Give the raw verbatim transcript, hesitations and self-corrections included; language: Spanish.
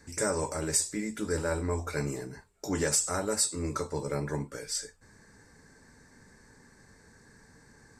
dedicado al espíritu del alma ucraniana, cuyas alas nunca podrán romperse.